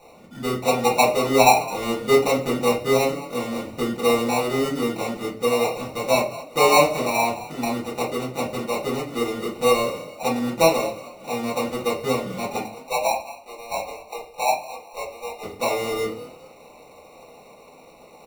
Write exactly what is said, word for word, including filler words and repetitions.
del campo patria, desconcentración en el centro de Madrid y el contexto estatal. Todas las manifestaciones, concentraciones deben de ser comunicadas a una concentración, una comunicada.